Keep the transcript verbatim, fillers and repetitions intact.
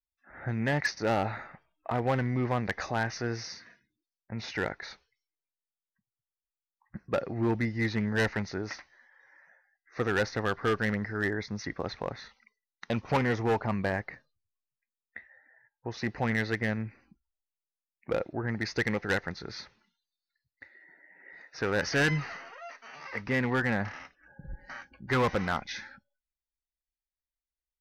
Next, uh, I want to move on to classes and structs, but we'll be using references for the rest of our programming careers in C plus plus. And pointers will come back. We'll see pointers again, but we're going to be sticking with references. So that said, again, we're going to go up a notch.